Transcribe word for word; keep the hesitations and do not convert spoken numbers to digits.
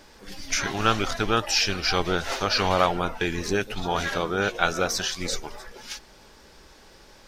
که اونم ریخته بودم تو نوشابه تا شوهرم اومد بریزه تو ماهیتابه از دستش لیز خورد.